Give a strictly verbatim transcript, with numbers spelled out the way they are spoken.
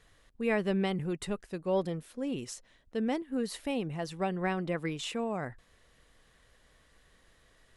We are the men who took the golden fleece, the men whose fame has run round every shore.